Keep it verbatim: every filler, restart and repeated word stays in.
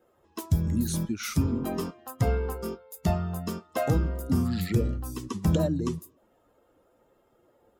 не спеши, он уже далеко.